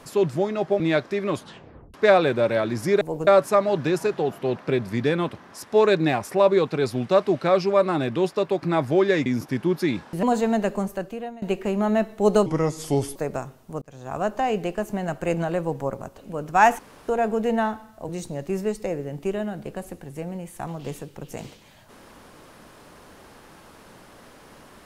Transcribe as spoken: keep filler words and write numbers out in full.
Со двојно помни активност успеале да реализираат само десет одсто од предвиденото. Според неа, слабиот резултат укажува на недостаток на волја и институции. Можеме да констатираме дека имаме подобра состојба во државата и дека сме напреднале во борбата. Во дваесет и втора година годишниот извештај е евидентирано дека се преземени само десет проценти.